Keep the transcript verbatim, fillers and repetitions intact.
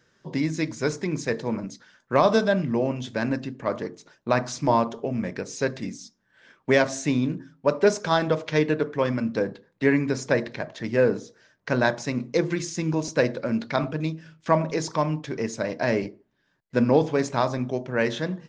these existing settlements rather than launch vanity projects like smart or mega cities. We have seen what this kind of cadre deployment did during the state capture years, collapsing every single state-owned company from Eskom to S A A. The North West Housing Corporation